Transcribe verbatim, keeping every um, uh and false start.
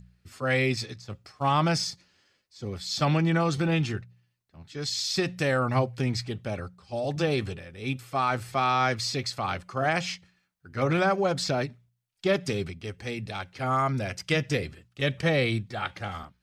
phrase. It's a promise. So if someone you know has been injured, don't just sit there and hope things get better. Call David at eight five five, six five, crash or go to that website, get david get paid dot com. That's get david get paid dot com.